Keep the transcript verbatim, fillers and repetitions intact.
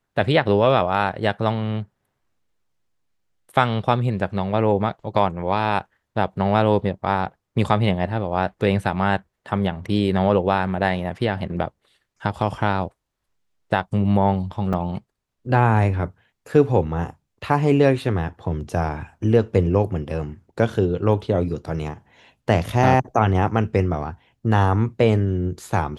แต่พี่อยากรู้ว่าแบบว่าอยากลองฟังความเห็นจากน้องวาโลมากก่อนว่าแบบน้องวาโลแบบว่ามีความเห็นยังไงถ้าแบบว่าตัวเองสามารถทำอย่างที่น้องวาโลว่ามาได้อย่างเงี้ยนะพี่อยากเห็นแบบภาพคร่าวๆจากมุมมองของน้องได้ครับคือผมอะถ้าให้เลือกใช่ไหมผมจะเลือกเป็นโลกเหมือนเดิมก็คือโลกที่เราอยู่ตอนเนี้ยแต่แค่ครับตอนเนี้ยมันเป็นแบบว่าน้ำเป็นสาม